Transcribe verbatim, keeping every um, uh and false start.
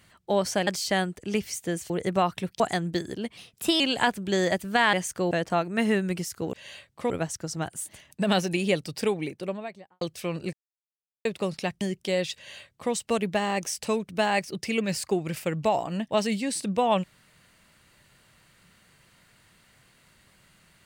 och sälja känt livsstilsskor i bakluckan på en bil till att bli ett värdeskoföretag med hur mycket skor väskor som helst. Nej, men alltså, det är helt otroligt och de har verkligen allt från utgångsklacknikers, crossbody bags, tote bags och till och med skor för barn. Och alltså just barn